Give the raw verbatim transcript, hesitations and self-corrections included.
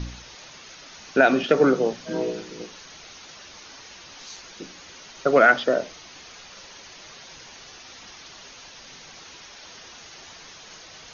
لا مش بتاكل لحوم، بتاكل أعشاب.